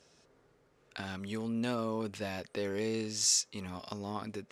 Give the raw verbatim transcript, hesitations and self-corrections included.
um, you'll know that there is, you know, along that